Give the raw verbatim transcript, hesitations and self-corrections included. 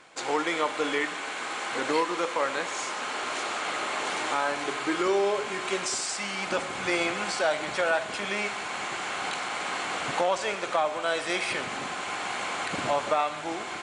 Holding up the lid, the door to the furnace, and below you can see the flames which are actually causing the carbonization of bamboo.